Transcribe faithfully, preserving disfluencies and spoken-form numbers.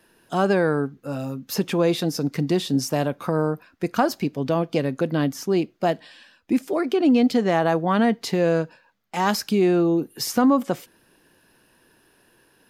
other uh, situations and conditions that occur because people don't get a good night's sleep. But before getting into that, I wanted to ask you some of the